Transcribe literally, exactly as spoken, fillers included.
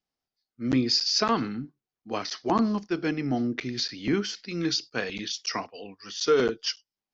Miss Sam was one of the many monkeys used in space travel research.